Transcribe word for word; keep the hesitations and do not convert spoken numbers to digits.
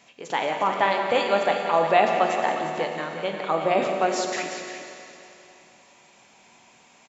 It's like at that point of time, then it was like our very first time in Vietnam, then our very first trip.